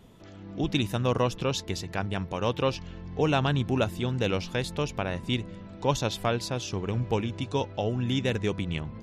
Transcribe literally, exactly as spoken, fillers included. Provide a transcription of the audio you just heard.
utilizando rostros que se cambian por otros o la manipulación de los gestos para decir cosas falsas sobre un político o un líder de opinión.